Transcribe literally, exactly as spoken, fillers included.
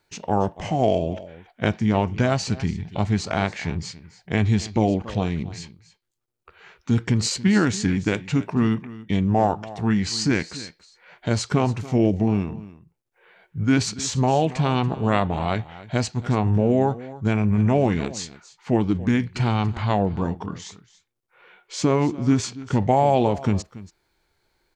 are appalled at the audacity of his actions and his bold claims. The conspiracy that took root in Mark three six has come to full bloom. This small-time rabbi has become more than an annoyance for the big-time power brokers. So this cabal of cons-